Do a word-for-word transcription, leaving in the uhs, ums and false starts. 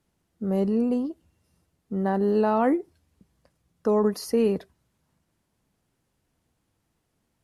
மெல்லி நல்லாள் தோள்சேர்